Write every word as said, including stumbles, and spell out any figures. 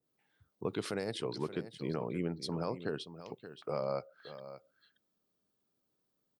Look at financials. Look, look at, financials. Look at, you know, look even at, some, you know, healthcare, some healthcare, uh, uh,